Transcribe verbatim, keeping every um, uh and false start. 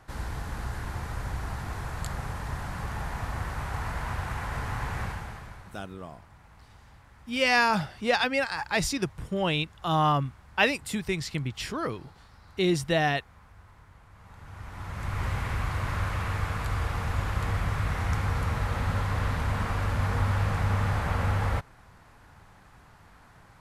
Not at all. Yeah, yeah. I mean, I, I see the point. Um, I think two things can be true. Is that